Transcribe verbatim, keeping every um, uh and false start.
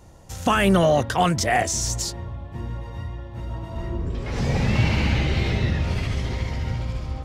Final contest.